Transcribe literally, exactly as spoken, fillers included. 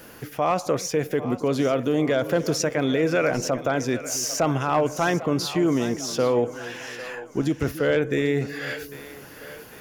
fast or safe because you are doing a femtosecond laser and sometimes it's somehow time consuming. So would you prefer the